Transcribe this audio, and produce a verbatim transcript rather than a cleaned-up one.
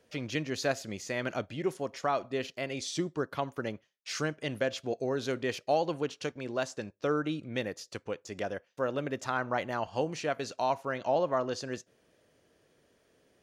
ginger sesame salmon, a beautiful trout dish, and a super comforting shrimp and vegetable orzo dish, all of which took me less than thirty minutes to put together. For a limited time right now, Home Chef is offering all of our listeners